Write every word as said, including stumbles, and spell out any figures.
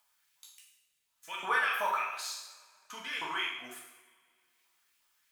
For the weather forecast, today rain go